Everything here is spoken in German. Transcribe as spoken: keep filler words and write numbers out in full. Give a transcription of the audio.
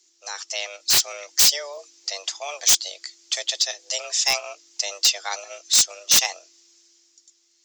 Nachdem Sun Xiu den Thron bestieg, tötete Ding Feng den Tyrannen Sun Chen.